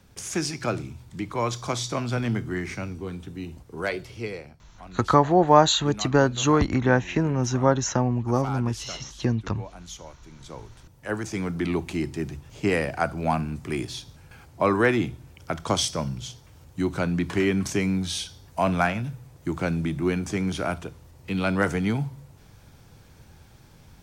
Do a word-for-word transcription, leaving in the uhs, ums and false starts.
physically, because customs and immigration going to be right here. Каково вашего тебя Джой или Афина называли самым главным ассистентом? Everything would be located here at one place. Already at customs, you can be paying things online. You can be doing things at Inland Revenue.